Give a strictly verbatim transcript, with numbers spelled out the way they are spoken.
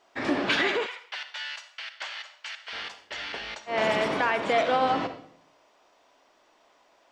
誒大隻咯。